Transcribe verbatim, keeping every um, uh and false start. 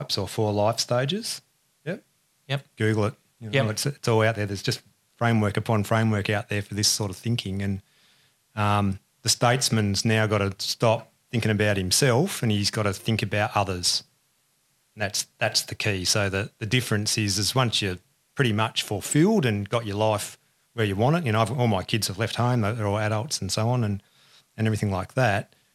or four life stages. Yep. Yep. Google it. You know, yep. It's, it's all out there. There's just framework upon framework out there for this sort of thinking. And um, the statesman's now got to stop thinking about himself and he's got to think about others. And that's that's the key. So the, the difference is, is once you're pretty much fulfilled and got your life where you want it, you know, I've, all my kids have left home, they're all adults and so on and, and everything like that,